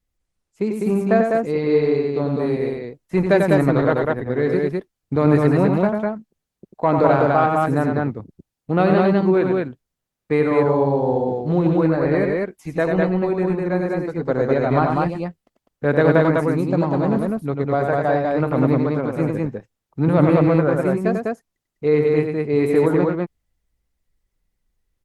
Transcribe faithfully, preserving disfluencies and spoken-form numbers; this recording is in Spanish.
Sí, cintas eh, donde, cintas cinematográficas, podría decir, donde se muestra cuando la va asesinando. Una vaina muy cruel, pero muy buena de ver. Si te hago un spoiler muy grande, siento que perdería la magia. Pero te hago cuenta por encima, más o menos, lo que pasa acá es que una familia encuentra las cintas. Una familia encuentra las cintas, eh, eh, se vuelven